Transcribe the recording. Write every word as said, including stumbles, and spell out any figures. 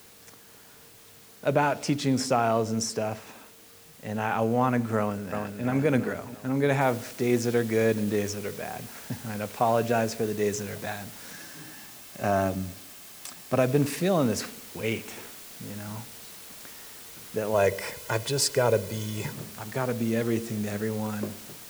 about teaching styles and stuff, and I, I want to grow in that, and I'm going to grow, and I'm going to have days that are good and days that are bad. I'd apologize for the days that are bad. Um, but I've been feeling this weight, you know, that like I've just got to be, I've got to be everything to everyone.